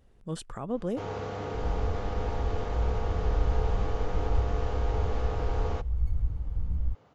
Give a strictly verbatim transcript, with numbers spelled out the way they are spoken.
Most probably.